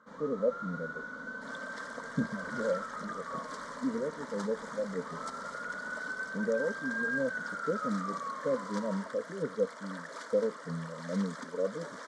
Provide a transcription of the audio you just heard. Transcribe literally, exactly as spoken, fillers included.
Рыбак не работает. Да, и вряд ли колбасок работает. Ну давайте вернемся к этому, вот как бы нам не хотелось даже в коротком моменте работать.